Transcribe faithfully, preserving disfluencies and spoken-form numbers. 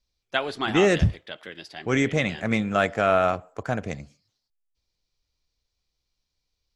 That was my you hobby did. I picked up during this time. What are you painting? Yeah. I mean, like, uh, what kind of painting?